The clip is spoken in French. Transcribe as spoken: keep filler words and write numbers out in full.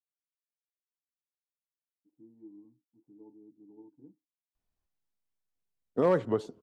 OK, heu, quel genre de de droit, OK. Ouais, ouais, je bosse.